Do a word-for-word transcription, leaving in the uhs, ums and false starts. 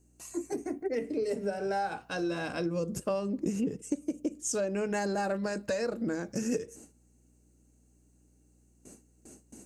Le da la, a la- al botón y suena una alarma eterna.